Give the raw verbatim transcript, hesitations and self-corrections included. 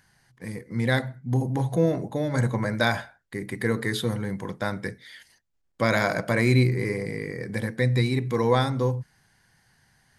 Eh, mira, vos, vos cómo, cómo me recomendás, que, que creo que eso es lo importante, para, para ir, eh, de repente ir probando.